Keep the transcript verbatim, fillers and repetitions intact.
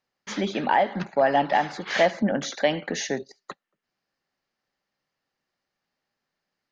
Schließlich im Alpenvorland anzutreffen und streng geschützt.